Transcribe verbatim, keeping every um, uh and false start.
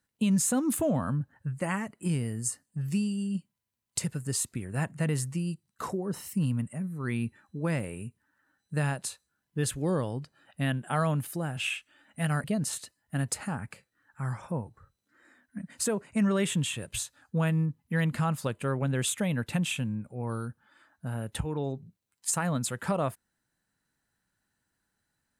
in some form, that is the tip of the spear. That that is the core theme in every way that this world and our own flesh and are against and attack our hope. Right? So in relationships, when you're in conflict or when there's strain or tension or uh, total silence or cutoff,